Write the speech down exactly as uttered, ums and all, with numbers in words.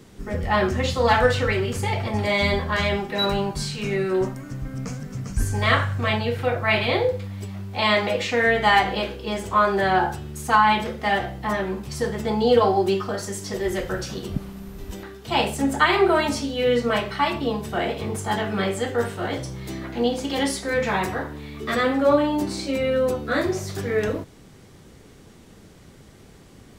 Um, push the lever to release it, and then I am going to snap my new foot right in and make sure that it is on the side that um, so that the needle will be closest to the zipper teeth. Okay, since I am going to use my piping foot instead of my zipper foot, I need to get a screwdriver, and I'm going to unscrew